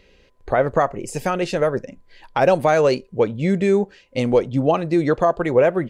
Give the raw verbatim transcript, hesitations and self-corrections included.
Private property. It's the foundation of everything. I don't violate what you do and what you want to do, your property, whatever.